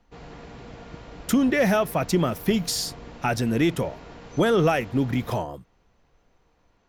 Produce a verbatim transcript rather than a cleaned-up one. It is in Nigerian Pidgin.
Tunde help Fatima fix her generator when light no gree come.